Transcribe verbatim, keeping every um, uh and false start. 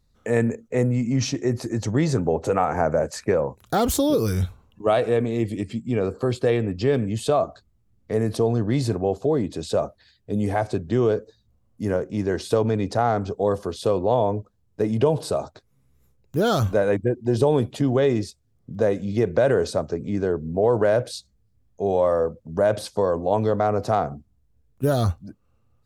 And and you, you should it's it's reasonable to not have that skill. Absolutely. Right? I mean, if if you know the first day in the gym you suck, and it's only reasonable for you to suck, and you have to do it, you know, either so many times or for so long that you don't suck. Yeah. That like, there's only two ways that you get better at something, either more reps or reps for a longer amount of time. Yeah.